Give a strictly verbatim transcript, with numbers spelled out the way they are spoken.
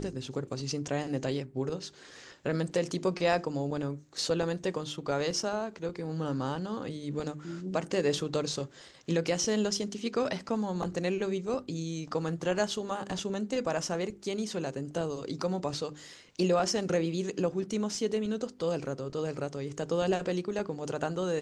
partes de su cuerpo, así sin entrar en detalles burdos. Realmente el tipo queda como, bueno, solamente con su cabeza, creo que una mano y, bueno, Ujú. parte de su torso. Y lo que hacen los científicos es como mantenerlo vivo y como entrar a su, ma- a su mente para saber quién hizo el atentado y cómo pasó. Y lo hacen revivir los últimos siete minutos todo el rato, todo el rato. Y está toda la película como tratando de